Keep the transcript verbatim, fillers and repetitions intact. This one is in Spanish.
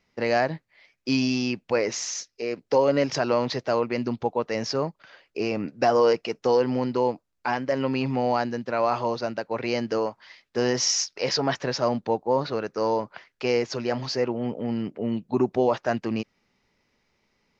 entregar y pues eh, todo en el salón se está volviendo un poco tenso, em, dado de que todo el mundo anda en lo mismo, anda en trabajos, anda corriendo. Entonces eso me ha estresado un poco, sobre todo que solíamos ser un, un un grupo bastante unido.